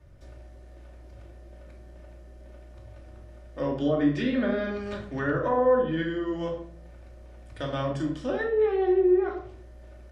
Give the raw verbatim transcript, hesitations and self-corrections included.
Oh, bloody demon, where are you? Come out to play!